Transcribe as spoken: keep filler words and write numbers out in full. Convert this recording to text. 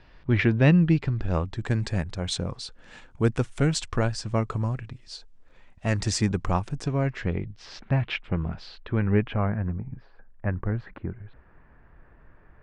We should then be compelled to content ourselves with the first price of our commodities, and to see the profits of our trade snatched from us to enrich our enemies and persecutors.